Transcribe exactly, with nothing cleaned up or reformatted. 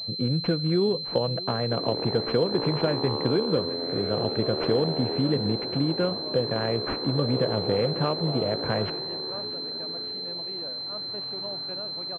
Ein Interview von einer Applikation bzw. dem Gründer dieser Applikation, die viele Mitglieder bereits immer wieder erwähnt haben. Die App heißt